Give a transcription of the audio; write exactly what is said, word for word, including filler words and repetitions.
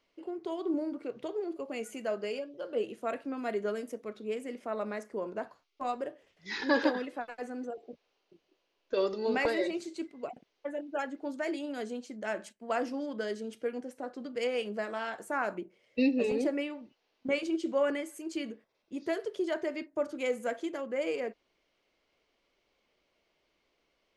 Com todo mundo que eu todo mundo que eu conheci da aldeia, me dou bem. E fora que meu marido, além de ser português, ele fala mais que o homem da cobra, então ele faz amizade com Todo mundo Mas a conhece. gente, tipo, faz amizade com os velhinhos, a gente dá, tipo, ajuda, a gente pergunta se tá tudo bem, vai lá, sabe? A gente é Uhum. meio meio gente boa nesse sentido. E tanto que já teve portugueses aqui da aldeia